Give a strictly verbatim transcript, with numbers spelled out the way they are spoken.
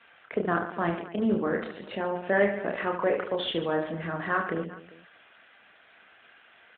could not find any words to tell Fairyfoot how grateful she was and how happy.